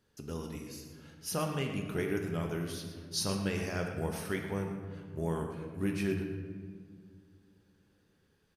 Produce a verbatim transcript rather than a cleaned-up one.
abilities. Some may be greater than others. Some may have more frequent, more rigid